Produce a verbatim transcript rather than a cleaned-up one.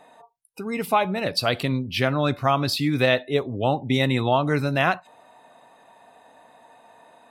three to five minutes. I can generally promise you that it won't be any longer than that.